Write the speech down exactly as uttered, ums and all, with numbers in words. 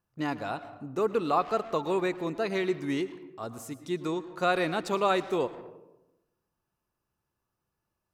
ನ್ಯಾಗ ದೊಡ್ಡ ಲಾಕರ್ ತಗೋಬೇಕು ಅಂತ ಹೇಳಿದ್ವಿ, ಅದ್ ಸಿಕ್ಕಿದ್ದು ಖರೇನ ಛೊಲೋ ಆಯ್ತು.